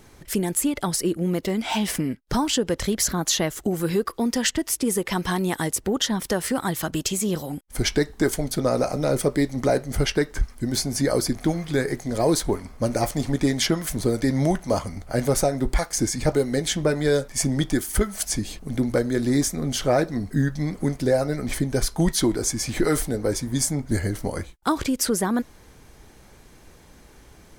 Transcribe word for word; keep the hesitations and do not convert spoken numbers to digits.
Finanziert aus E U-Mitteln helfen. Porsche-Betriebsratschef Uwe Hück unterstützt diese Kampagne als Botschafter für Alphabetisierung. Versteckte funktionale Analphabeten bleiben versteckt. Wir müssen sie aus den dunklen Ecken rausholen. Man darf nicht mit denen schimpfen, sondern denen Mut machen. Einfach sagen, du packst es. Ich habe Menschen bei mir, die sind Mitte fünfzig und um bei mir lesen und schreiben, üben und lernen. Und ich finde das gut so, dass sie sich öffnen, weil sie wissen, wir helfen euch. Auch die zusammen